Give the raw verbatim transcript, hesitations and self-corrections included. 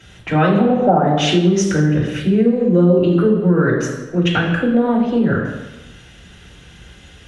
Drawing him aside, she whispered a few low, eager words which I could not hear.